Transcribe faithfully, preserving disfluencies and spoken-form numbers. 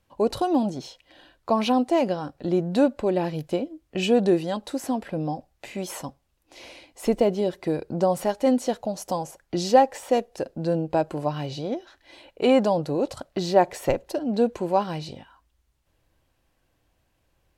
Autrement dit, quand j'intègre les deux polarités, je deviens tout simplement puissant. C'est-à-dire que dans certaines circonstances, j'accepte de ne pas pouvoir agir et dans d'autres, j'accepte de pouvoir agir.